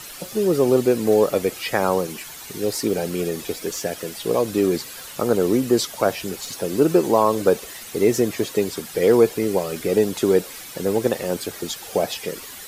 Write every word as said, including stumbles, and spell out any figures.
Hopefully it was a little bit more of a challenge. And you'll see what I mean in just a second. So what I'll do is I'm going to read this question. It's just a little bit long, but it is interesting, so bear with me while I get into it, and then we're going to answer his question.